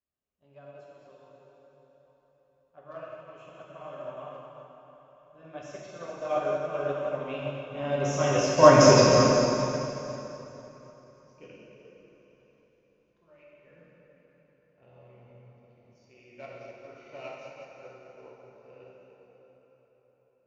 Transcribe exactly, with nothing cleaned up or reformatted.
and got this result. I brought it home to show my father and mom. Then my six-year-old daughter put it for me and assigned a scoring system. Let's get it right here. Um, you can see that was the first shot, so I started to go over to